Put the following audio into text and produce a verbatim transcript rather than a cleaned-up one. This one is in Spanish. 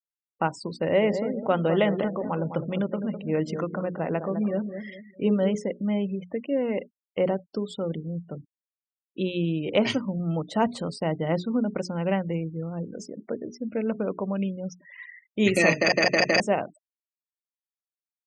sucede eso, y cuando él entra, como a los dos minutos me escribe el chico que me trae la comida, y me dice, me dijiste que era tu sobrinito, y eso es un muchacho, o sea, ya eso es una persona grande, y yo, ay, lo siento, yo siempre los veo como niños, y son, o sea,